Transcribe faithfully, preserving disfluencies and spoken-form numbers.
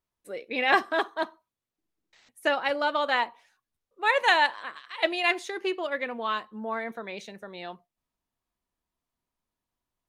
sleep, you know? So I love all that. Martha, I mean, I'm sure people are going to want more information from you.